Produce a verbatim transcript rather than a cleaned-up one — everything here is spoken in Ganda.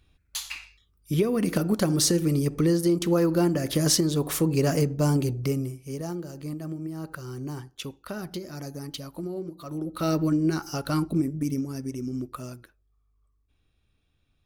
Yoweri Kaguta Museveni ye pulezidenti wa Uganda akyasinze okufugira ebbanga eddene era ng'agenda mu myaka ana kyokka ate alaga nti akomawo mu kalulu ka bonna aka nkumi bbiri mu abiri mu mukaaga.